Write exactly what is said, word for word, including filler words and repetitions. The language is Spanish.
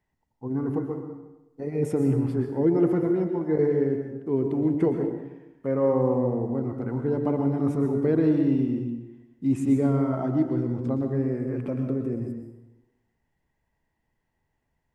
Hoy no le fue, ese mismo, sí. Hoy no le fue tan bien porque tu- tuvo un choque, pero bueno, esperemos que ya para mañana se recupere y, y siga allí, pues demostrando que el talento que tiene.